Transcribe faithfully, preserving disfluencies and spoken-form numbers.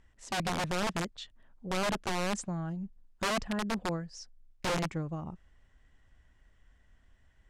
Sergei Ivanovich wound up the last line, untied the horse, and they drove off.